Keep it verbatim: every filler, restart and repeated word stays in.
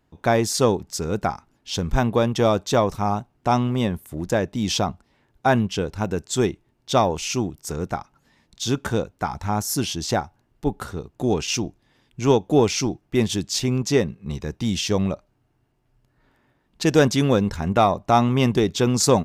该受责打，审判官就要叫他当面伏在地上，按着他的罪照数责打，只可打他四十下，不可过数。若过数，便是轻贱你的弟兄了。这段经文谈到，当面对争讼